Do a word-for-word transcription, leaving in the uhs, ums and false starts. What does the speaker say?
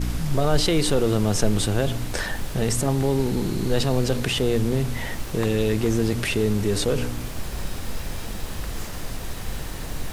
Bana şey sor o zaman sen bu sefer. İstanbul yaşanılacak bir şehir mi, e, gezilecek bir şehir mi diye sor.